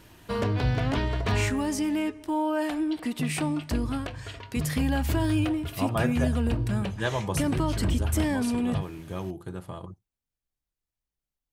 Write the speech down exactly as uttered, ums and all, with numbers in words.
Choisis les poèmes que tu chanteras, pétris la farine et fais اه ما انت cuire le pain. دايما بسيط، Qu'importe مش qui بنزحلق t'aime ou مصر ne بقى والجو وكده، ف